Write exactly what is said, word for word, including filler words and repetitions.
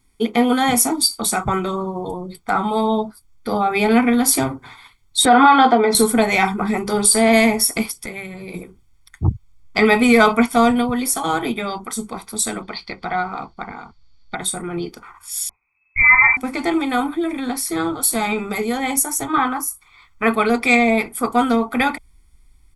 En una de esas, o sea, cuando estábamos todavía en la relación, su hermano también sufre de asma, entonces, este, él me pidió prestado el nebulizador y yo, por supuesto, se lo presté para, para, para su hermanito. Después que terminamos la relación, o sea, en medio de esas semanas, recuerdo que fue cuando creo que